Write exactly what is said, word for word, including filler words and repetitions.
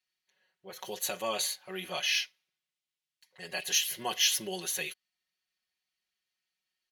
what's called Tzavas Harivash. And that's a much smaller sefer.